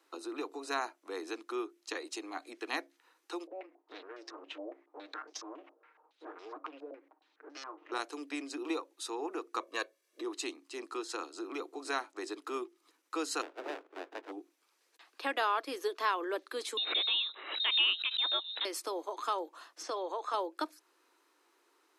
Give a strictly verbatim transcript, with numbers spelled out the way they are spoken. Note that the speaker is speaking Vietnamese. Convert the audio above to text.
ở dữ liệu quốc gia về dân cư chạy trên mạng Internet, thông tin về nơi thường trú, nơi tạm trú của mỗi công dân đều là thông tin dữ liệu số được cập nhật, điều chỉnh trên cơ sở dữ liệu quốc gia về dân cư, cơ sở tạm trú. Theo đó, thì dự thảo luật cư trú về sổ hộ khẩu, sổ hộ khẩu cấp